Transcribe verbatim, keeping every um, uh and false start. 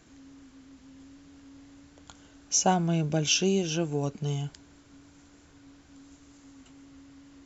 самые большие животные